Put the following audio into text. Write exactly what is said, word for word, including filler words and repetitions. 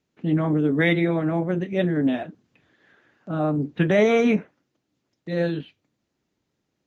you know, over the radio and over the internet. Um, today is